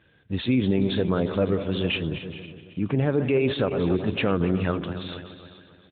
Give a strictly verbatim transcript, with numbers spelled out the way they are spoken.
This evening, said my clever physician, you can have a gay supper with the charming Countess.